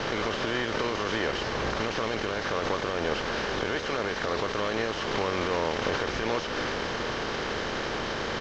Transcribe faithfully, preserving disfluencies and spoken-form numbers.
en construir todos los días, no solamente una vez cada cuatro años, pero esto una vez cada cuatro años cuando ejercemos